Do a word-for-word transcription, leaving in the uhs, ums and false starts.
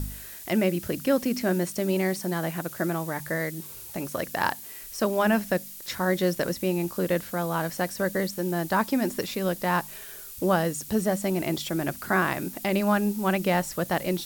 and maybe plead guilty to a misdemeanor, so now they have a criminal record, things like that. So one of the charges that was being included for a lot of sex workers in the documents that she looked at was possessing an instrument of crime. Anyone want to guess what that in-